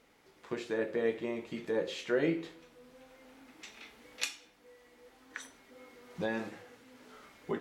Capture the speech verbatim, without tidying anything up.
Push that back in, keep that straight. Then